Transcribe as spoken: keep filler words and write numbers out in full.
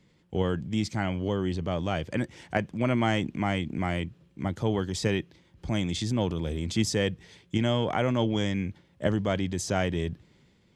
or these kind of worries about life. And I, one of my my my my coworkers said it plainly. She's an older lady, and she said, you know, I don't know when everybody decided